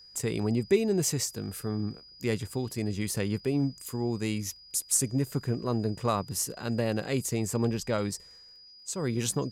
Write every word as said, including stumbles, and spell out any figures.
When you've been in the system from the age of fourteen, as you say, you've been through all these significant London clubs, and then at eighteen, someone just goes, sorry, you're just not